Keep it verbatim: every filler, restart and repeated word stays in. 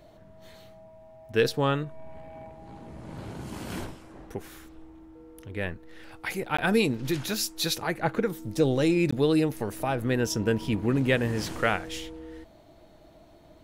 This one. Poof. Again. I, I mean, just, just I, I could have delayed William for five minutes and then he wouldn't get in his crash.